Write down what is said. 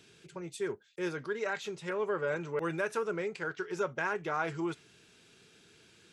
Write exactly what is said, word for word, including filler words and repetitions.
twenty-two. It is a gritty action tale of revenge where Neto, the main character, is a bad guy who is